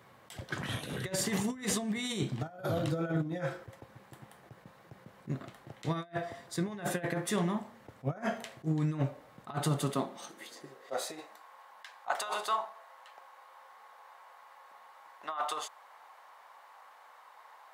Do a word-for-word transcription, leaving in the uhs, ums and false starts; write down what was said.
Cassez-vous les zombies. Bah, dans la lumière. Non. Ouais, ouais. C'est bon, on a fait la capture, non? Ouais. Ou non? Attends, attends, attends. Oh putain. Passé. Attends, attends, attends. Non, attends.